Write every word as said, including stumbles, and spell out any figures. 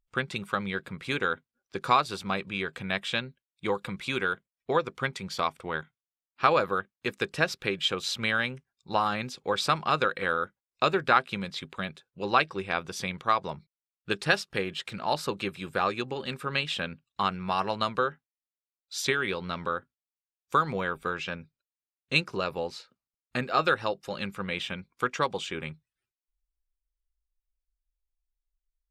printing from your computer, the causes might be your connection, your computer, or the printing software. However, if the test page shows smearing, lines, or some other error, other documents you print will likely have the same problem. The test page can also give you valuable information on model number, serial number, firmware version, ink levels, and other helpful information for troubleshooting.